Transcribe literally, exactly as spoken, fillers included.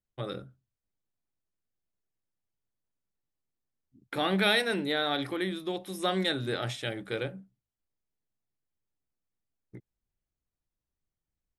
Hadi. Kanka aynen yani alkole yüzde otuz zam geldi aşağı yukarı.